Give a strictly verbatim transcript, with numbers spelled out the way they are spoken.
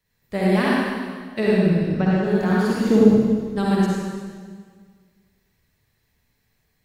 Da jeg øh, var nede i daginstitution, når man